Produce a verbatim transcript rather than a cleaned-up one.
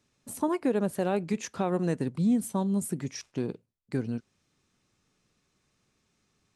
Sana göre mesela güç kavramı nedir? Bir insan nasıl güçlü görünür?